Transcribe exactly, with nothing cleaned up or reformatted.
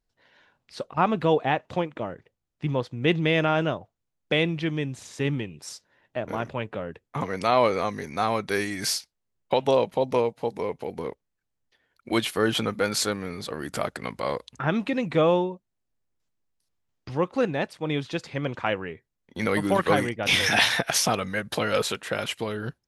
So I'm gonna go at point guard, the most mid man I know, Benjamin Simmons at my point guard. I mean now I mean nowadays. Hold up, hold up, hold up, hold up. Which version of Ben Simmons are we talking about? I'm gonna go Brooklyn Nets when he was just him and Kyrie You know, he was before really Kyrie got traded. that's not a mid player, that's a trash player.